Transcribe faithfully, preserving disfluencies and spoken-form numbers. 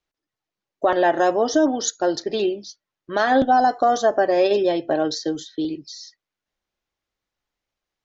Quan la rabosa busca els grills, mal va la cosa per a ella i per als seus fills.